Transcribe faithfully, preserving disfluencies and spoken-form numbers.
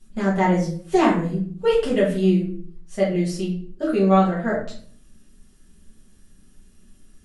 "Now that is very wicked of you," said Lucy, looking rather hurt.